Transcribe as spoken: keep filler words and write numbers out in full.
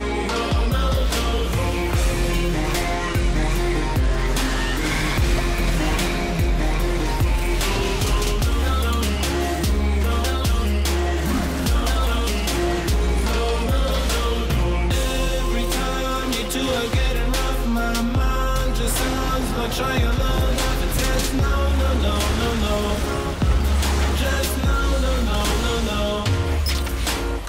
Try your love, nothing says no, no, no, no, no. Just no, no, no, no, no.